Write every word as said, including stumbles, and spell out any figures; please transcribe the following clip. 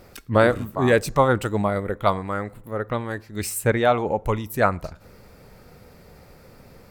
Mają, ja ci powiem, czego mają reklamy. Mają reklamę jakiegoś serialu o policjantach.